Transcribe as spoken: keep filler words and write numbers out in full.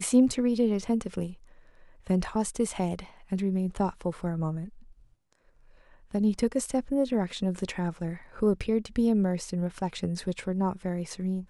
He seemed to read it attentively, then tossed his head and remained thoughtful for a moment. Then he took a step in the direction of the traveler, who appeared to be immersed in reflections which were not very serene.